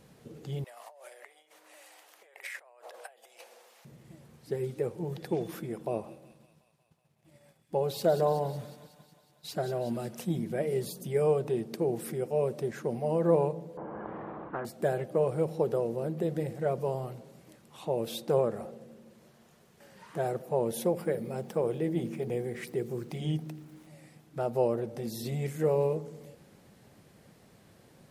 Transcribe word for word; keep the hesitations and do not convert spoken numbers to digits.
دین حائری ارشاد علی زیده توفیقا. با سلام، سلامتی و ازدیاد توفیقات شما را از درگاه خداوند مهربان خواستارم. در پاسخ مطالبی که نوشته بودید موارد زیر را